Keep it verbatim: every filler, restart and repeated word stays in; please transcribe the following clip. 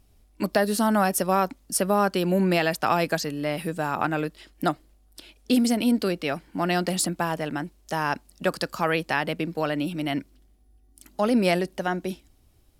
Mutta täytyy sanoa, että se, va- se vaatii mun mielestä aika silleen hyvää analyyt. No, ihmisen intuitio, moni on tehnyt sen päätelmän. Tämä doktor Curry, tämä Debin puolen ihminen, oli miellyttävämpi